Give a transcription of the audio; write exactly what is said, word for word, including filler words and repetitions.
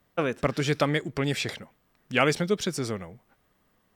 Protože tam je úplně všechno. Dělali jsme to před sezónou.